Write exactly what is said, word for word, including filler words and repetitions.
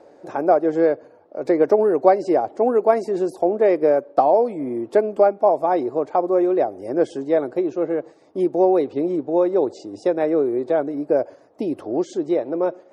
谈到就是呃这个中日关系啊，中日关系是从这个岛屿争端爆发以后，差不多有两年的时间了，可以说是一波未平一波又起。现在又有这样的一个地图事件，那么